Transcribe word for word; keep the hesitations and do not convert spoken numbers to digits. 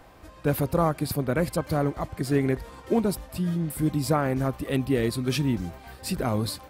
Der Vertrag ist von der Rechtsabteilung abgesegnet und das Team für Design hat die N D As unterschrieben. Sieht aus,